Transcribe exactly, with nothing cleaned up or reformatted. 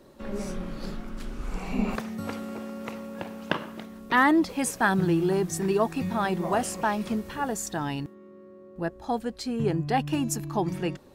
And his family lives in the occupied West Bank in Palestine, where poverty and decades of conflict